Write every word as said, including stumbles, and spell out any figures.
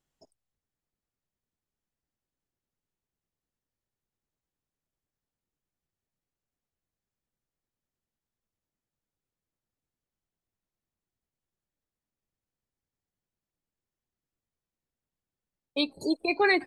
¿Y, y qué con el